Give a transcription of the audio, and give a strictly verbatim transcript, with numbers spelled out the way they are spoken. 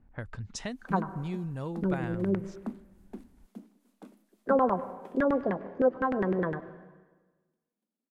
Her contentment knew no bounds.